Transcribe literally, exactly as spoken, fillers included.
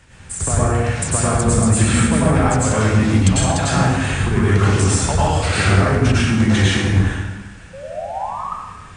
zweitausendzweiundzwanzig Folge eins bei die Talk Time, wo wir kurz auch drei Stunden geschehen.